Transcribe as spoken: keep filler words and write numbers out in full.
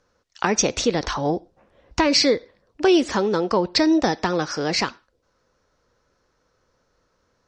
而且剃了头，但是未曾能够真的当了和尚。